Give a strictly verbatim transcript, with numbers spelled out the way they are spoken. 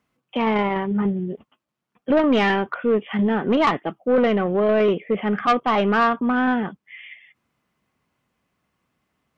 แกมันเรื่องเนี้ยคือฉันอะไม่อยากจะพูดเลยนะเว้ยคือฉันเข้าใจมากมาก